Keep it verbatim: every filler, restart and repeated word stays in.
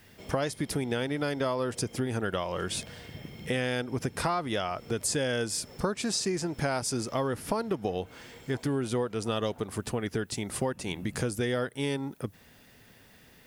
priced between ninety-nine dollars to three hundred dollars, and with a caveat that says purchase season passes are refundable if the resort does not open for twenty thirteen fourteen, because they are in a